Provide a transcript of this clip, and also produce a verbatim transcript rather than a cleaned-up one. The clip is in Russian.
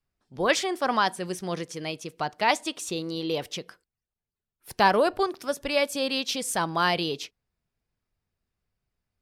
Больше информации вы сможете найти в подкасте Ксении Левчик. Второй пункт восприятия речи – сама речь.